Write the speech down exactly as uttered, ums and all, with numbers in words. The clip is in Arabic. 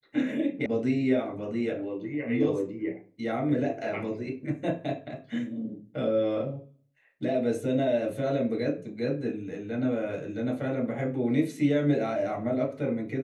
بضيع بضيع. وضيع يا نص. وديع. يا عم لا بضيع. آه. لا بس انا فعلا بجد بجد اللي انا اللي انا فعلا بحبه ونفسي يعمل أع- اعمال اكتر من كده.